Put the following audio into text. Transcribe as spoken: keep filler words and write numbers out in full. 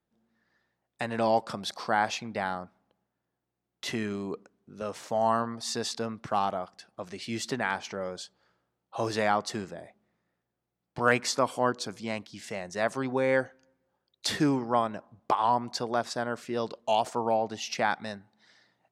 And it all comes crashing down to the farm system product of the Houston Astros, Jose Altuve. Breaks the hearts of Yankee fans everywhere. Two-run bomb to left center field off Aroldis Chapman.